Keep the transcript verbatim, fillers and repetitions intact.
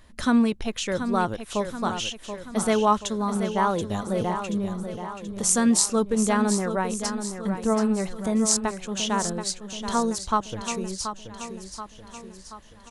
comely picture of love at full flush, as they walked along the valley that late afternoon, the sun sloping down on their right and throwing their thin spectral shadows, tall as poplar trees.